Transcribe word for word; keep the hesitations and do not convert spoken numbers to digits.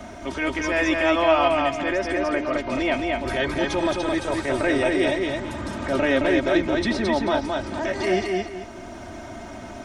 No creo que se ha dedicado a menesteres que no le correspondían, porque hay mucho más chorizo que el rey aquí, ¿eh? Que el rey emérito, hay muchísimo más.